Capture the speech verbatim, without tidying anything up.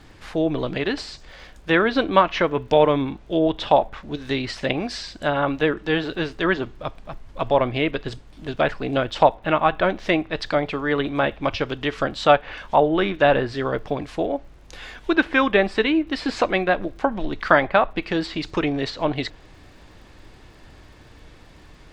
four millimeters. There isn't much of a bottom or top with these things. Um, there, there's, is, there is a, a, a bottom here, but there's, there's basically no top, and I don't think that's going to really make much of a difference, so I'll leave that as zero point four. With the fill density, this is something that will probably crank up because he's putting this on his